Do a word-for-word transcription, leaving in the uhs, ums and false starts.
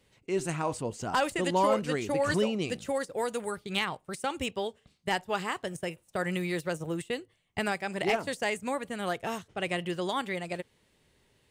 is the household stuff. I would say the, the laundry, chore, the, chores, the cleaning. The chores or the working out. For some people, that's what happens. They start a New Year's resolution, and they're like, I'm going to yeah. exercise more, but then they're like, oh, but I got to do the laundry, and I got to